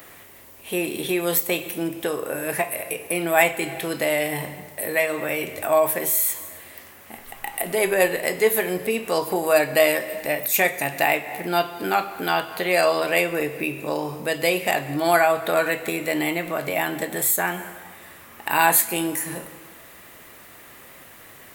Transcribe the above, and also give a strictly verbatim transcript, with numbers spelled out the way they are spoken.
He, he was taken to, uh, invited to the railway office. They were different people who were the, the Cheka type, not, not, not real railway people, but they had more authority than anybody under the sun, asking